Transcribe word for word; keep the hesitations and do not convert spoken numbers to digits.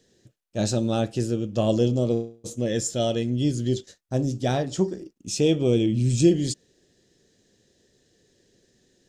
Gerçekten merkezde böyle dağların arasında esrarengiz bir hani gel çok şey böyle yüce bir